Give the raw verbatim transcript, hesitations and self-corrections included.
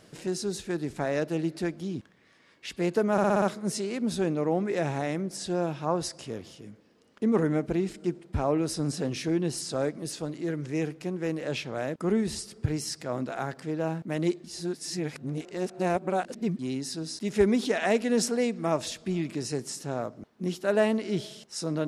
Ephesus für die Feier der Liturgie. Später machten sie ebenso in Rom ihr Heim zur Hauskirche. Im Römerbrief gibt Paulus uns ein schönes Zeugnis von ihrem Wirken, wenn er schreibt: Grüßt Priska und Aquila, meine Jesus, die für mich ihr eigenes Leben aufs Spiel gesetzt haben. Nicht allein ich, sondern